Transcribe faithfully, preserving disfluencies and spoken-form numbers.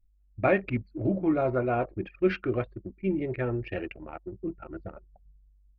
Bald gibt's Rucola-Salat mit frisch gerösteten Pinienkernen, Cherrytomaten und Parmesan.